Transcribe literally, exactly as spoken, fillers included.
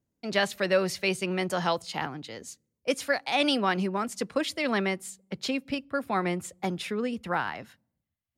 isn't just for those facing mental health challenges. It's for anyone who wants to push their limits, achieve peak performance, and truly thrive.